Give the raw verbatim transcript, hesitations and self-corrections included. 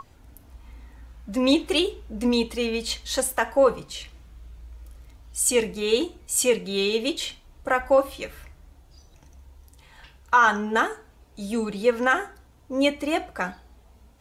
Дмитрий Дмитриевич Шостакович, Сергей Сергеевич Прокофьев, Анна Юрьевна Нетребко,